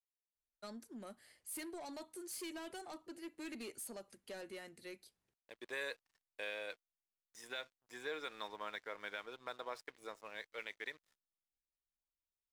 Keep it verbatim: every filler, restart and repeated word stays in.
Anladın mı? Senin bu anlattığın şeylerden aklıma direkt böyle bir salaklık geldi yani direkt. Bir de e, diziler, diziler üzerinden o zaman örnek vermeye devam edelim. Ben de başka bir diziden sonra örnek vereyim.